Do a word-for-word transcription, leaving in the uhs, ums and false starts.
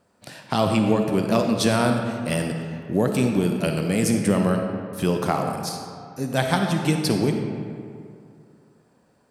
how he worked with Elton John and working with an amazing drummer, Phil Collins. Like, how did you get to Whitney?